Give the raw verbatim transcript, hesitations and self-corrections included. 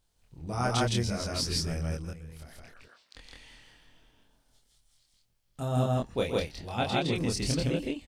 Logic is obviously my limiting factor. Uh, wait, wait, lodging with Timothy?